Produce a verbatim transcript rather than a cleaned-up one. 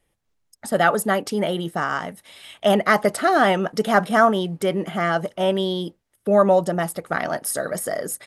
So that was nineteen eighty-five. And at the time, DeKalb County didn't have any formal domestic violence services.